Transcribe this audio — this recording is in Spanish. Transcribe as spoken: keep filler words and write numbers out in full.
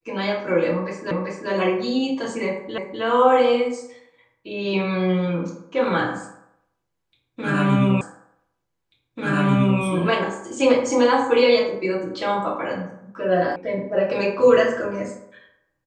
Que no haya problema, un vestido un vestido larguito, así de fl de flores, y, mm, ¿qué más? Mm, Maravilloso. mm, Maravilloso. bueno, si me si me da frío, ya te pido tu chompa para para que me cubras con eso.